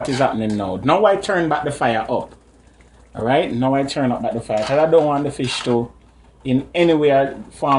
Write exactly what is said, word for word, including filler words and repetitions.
What is happening now? Now I turn back the fire up. Alright, now I turn up back the fire because I don't want the fish to in any way form